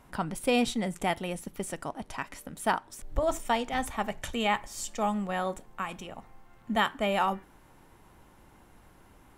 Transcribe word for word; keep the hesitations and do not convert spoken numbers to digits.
conversation as deadly as the physical attacks themselves. Both fighters have a clear, strong-willed ideal, that they are